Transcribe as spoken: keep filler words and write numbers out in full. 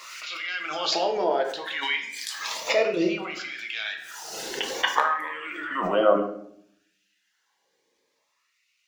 So the game in Horse Longmire took you in. How did he review the game? Well,